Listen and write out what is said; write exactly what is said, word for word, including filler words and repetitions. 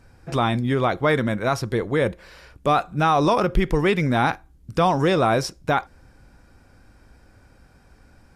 headline, you're like, wait a minute, that's a bit weird. But now a lot of the people reading that don't realize that